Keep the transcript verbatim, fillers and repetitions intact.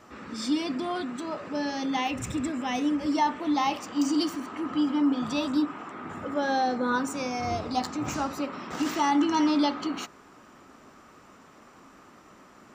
ये दो जो लाइट्स की जो वायरिंग, ये आपको लाइट्स इजीली फिफ्टी रुपीज़ में मिल जाएगी वहाँ से इलेक्ट्रिक शॉप से। ये फ़ैन भी मैंने इलेक्ट्रिक